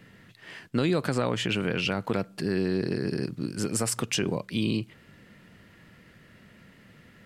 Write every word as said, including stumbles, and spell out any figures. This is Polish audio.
No i okazało się, że wiesz, że akurat yy, zaskoczyło i